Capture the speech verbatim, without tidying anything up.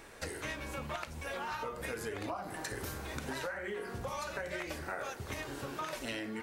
but because they wanted to. It's right here. It's right here in your heart. And